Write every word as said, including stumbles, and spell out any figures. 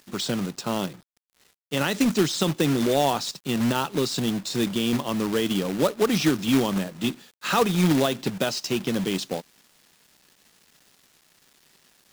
percent of the time. And I think there's something lost in not listening to the game on the radio. What What is your view on that? Do, how do you like to best take in a baseball?